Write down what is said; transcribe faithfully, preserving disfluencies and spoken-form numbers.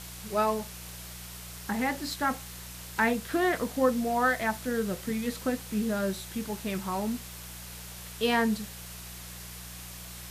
well, I had to stop. I couldn't record more after the previous clip because people came home. And